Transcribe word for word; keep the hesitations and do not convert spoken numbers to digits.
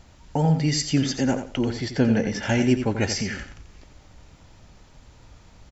All these skills add up to a system that is highly progressive.